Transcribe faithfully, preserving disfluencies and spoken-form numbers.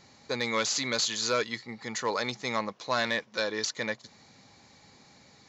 Sending O S C messages out, you can control anything on the planet that is connected